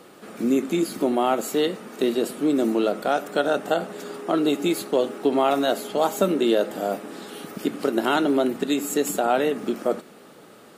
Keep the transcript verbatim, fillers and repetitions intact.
नीतीश कुमार से तेजस्वी ने मुलाकात करा था और नीतीश कुमार ने आश्वासन दिया था कि प्रधानमंत्री से सारे विपक्ष